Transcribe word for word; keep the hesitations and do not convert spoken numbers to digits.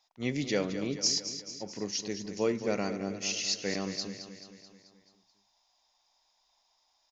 Nie widział nic oprócz tych dwojga ramion ściskających.